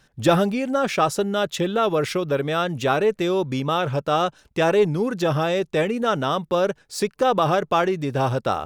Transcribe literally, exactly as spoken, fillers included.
જહાંગીરના શાસનના છેલ્લા વર્ષો દરમિયાન જ્યારે તેઓ બીમાર હતા, ત્યારે નૂરજહાંએ તેણીના નામ પર સિક્કા બહાર પાડી દીધા હતા.